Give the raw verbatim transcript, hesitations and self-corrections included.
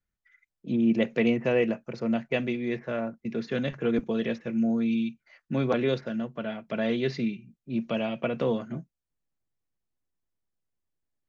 y la experiencia de las personas que han vivido esas situaciones creo que podría ser muy, muy valiosa, ¿no? Para, para ellos y, y para, para todos, ¿no?